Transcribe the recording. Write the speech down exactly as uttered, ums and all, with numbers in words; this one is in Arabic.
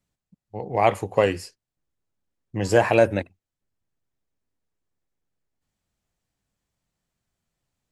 و- وعارفه كويس، مش زي حالاتنا كده.